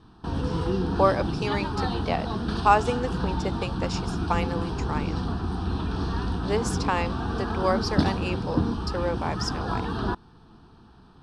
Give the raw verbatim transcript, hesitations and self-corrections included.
or appearing to be dead, causing the queen to think that she's finally triumphed. This time, the dwarves are unable to revive Snow White.